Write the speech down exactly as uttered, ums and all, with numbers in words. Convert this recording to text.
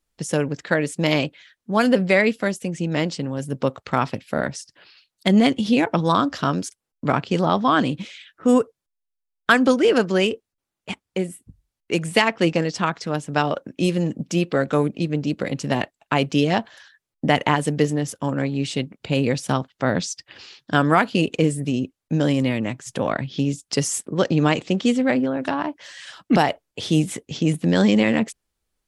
episode with Curtis May, one of the very first things he mentioned was the book Profit First. And then here along comes Rocky Lalvani, who unbelievably is exactly going to talk to us about even deeper, go even deeper into that idea that as a business owner, you should pay yourself first. Um, Rocky is the millionaire next door. He's just, look, you might think he's a regular guy, but he's, he's the millionaire next